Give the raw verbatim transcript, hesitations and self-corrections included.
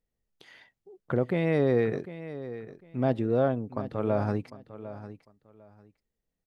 Creo que me ayuda en cuanto a las adicciones.